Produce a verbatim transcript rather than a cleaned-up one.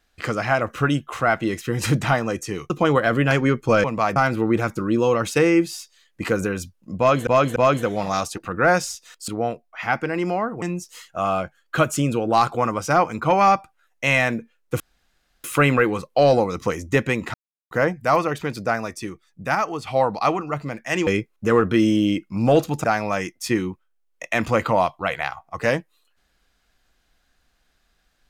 because I had a pretty crappy experience with Dying Light two. To the point where every night we would play, and by times where we'd have to reload our saves because there's bugs, bugs, bugs that won't allow us to progress. So it won't happen anymore. Uh, cutscenes will lock one of us out in co-op, and the frame rate was all over the place, dipping. Okay, that was our experience with Dying Light two. That was horrible. I wouldn't recommend anyway. There would be multiple Dying Light two and play co-op right now. Okay.